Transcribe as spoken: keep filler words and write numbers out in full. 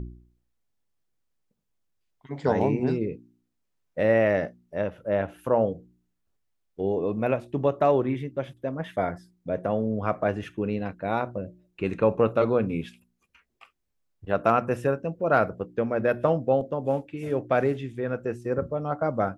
Como que é o nome mesmo? Aí é, é, é From. O, o melhor, se tu botar a origem, tu acha que é mais fácil. Vai estar um rapaz escurinho na capa, que ele que é o protagonista. Já tá na terceira temporada, pra tu ter uma ideia, tão bom, tão bom que eu parei de ver na terceira para não acabar.